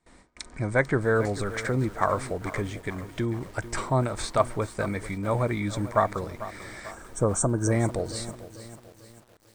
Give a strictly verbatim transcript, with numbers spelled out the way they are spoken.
Now, vector variables are extremely powerful because you can do a ton of stuff with them if you know how to use them properly. So some examples.